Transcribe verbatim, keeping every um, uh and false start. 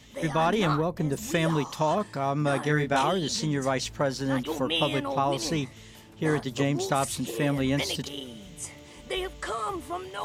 Everybody, and welcome to Family Talk. I'm uh, Gary Bauer, the Senior Vice President for Public Policy here at the James Dobson Family Institute. They have come from no